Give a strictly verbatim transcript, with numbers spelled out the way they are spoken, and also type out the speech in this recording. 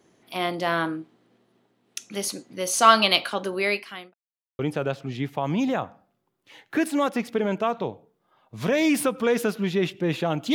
And um, this this song in it called The Weary Kind. Dorința de a sluji familia. Câți nu ați experimentat-o? Vrei să pleci să slujești pe șantier?